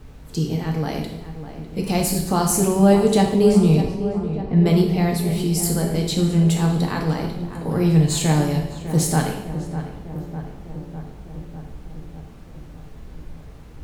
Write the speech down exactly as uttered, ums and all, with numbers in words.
in Adelaide. The case was plastered all over Japanese news, and many parents refused to let their children travel to Adelaide, or even Australia, for study.